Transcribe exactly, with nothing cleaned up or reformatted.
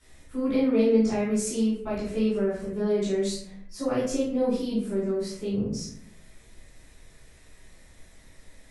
Food and raiment I receive by the favor of the villagers, so I take no heed for those things.